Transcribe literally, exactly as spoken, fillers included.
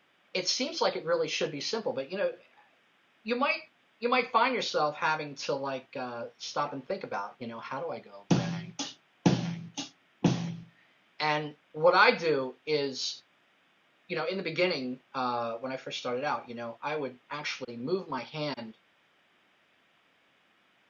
it seems like it really should be simple, but you know, you might you might find yourself having to like uh, stop and think about, you know, how do I go bang, bang? And what I do is, you know, in the beginning, uh, when I first started out, you know, I would actually move my hand